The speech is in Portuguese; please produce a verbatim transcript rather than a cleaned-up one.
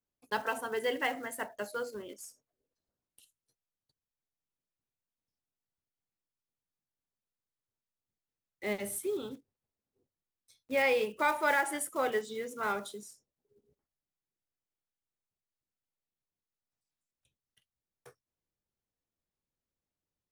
Da próxima vez ele vai começar a pintar suas unhas. É, sim. E aí, qual foram as escolhas de esmaltes?